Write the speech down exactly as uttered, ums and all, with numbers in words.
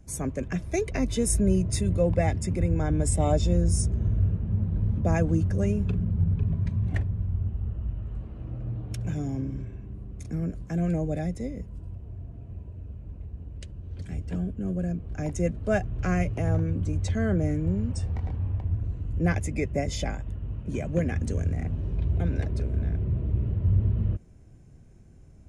something. I think I just need to go back to getting my massages bi-weekly. Um, I don't, I don't know what I did. I don't know what I, I did, but I am determined not to get that shot. Yeah, we're not doing that. I'm not doing